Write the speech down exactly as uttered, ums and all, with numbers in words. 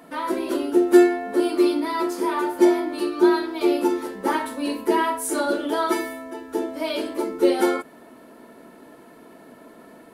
We may not have any money, but we've got so long to pay the bill.